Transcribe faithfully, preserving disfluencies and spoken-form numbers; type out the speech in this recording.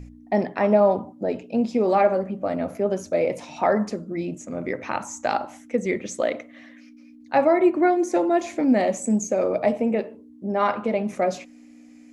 and I know like in Q, a lot of other people I know feel this way. It's hard to read some of your past stuff because you're just like, I've already grown so much from this. And so I think it, not getting frustrated